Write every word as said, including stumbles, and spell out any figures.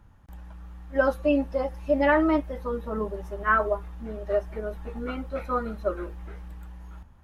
Los tintes generalmente son solubles en agua, mientras que los pigmentos son insolubles.